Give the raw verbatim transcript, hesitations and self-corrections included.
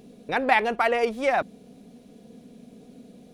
งั้นแบ่งกันไปเลยไอ้เหี้ย